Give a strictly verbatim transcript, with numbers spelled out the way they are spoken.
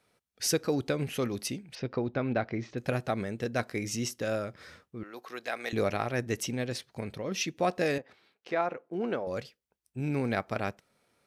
să căutăm soluții, să căutăm dacă există tratamente, dacă există lucruri de ameliorare, de ținere sub control și poate chiar uneori, nu neapărat